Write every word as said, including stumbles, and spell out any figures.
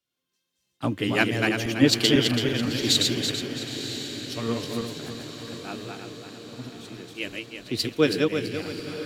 Aunque ya me han dicho es que ellos no son los dos. Si se puede, se puede.